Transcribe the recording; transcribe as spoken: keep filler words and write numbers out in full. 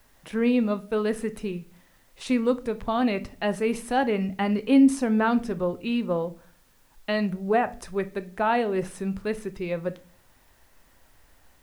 dream of felicity. She looked upon it as a sudden and insurmountable evil, and wept with the guileless simplicity of a